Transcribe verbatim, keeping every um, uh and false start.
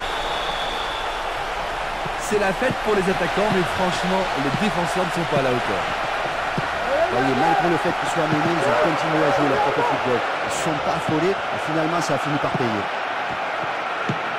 C'est la fête pour les attaquants, mais franchement, les défenseurs ne sont pas à la hauteur. Voyez, malgré le fait qu'ils soient menés, ils ont continué à jouer leur propre football. Ils ne sont pas affolés et finalement ça a fini par payer.